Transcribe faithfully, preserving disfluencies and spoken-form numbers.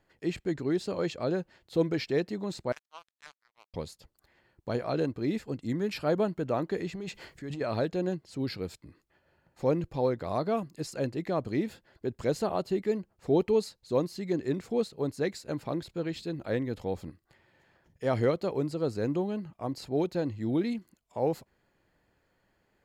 Ich begrüße euch alle zum Bestätigungsbeitrag der Post. Bei allen Brief- und E-Mail-Schreibern bedanke ich mich für die erhaltenen Zuschriften. Von Paul Gager ist ein dicker Brief mit Presseartikeln, Fotos, sonstigen Infos und sechs Empfangsberichten eingetroffen. Er hörte unsere Sendungen am zweiten Juli auf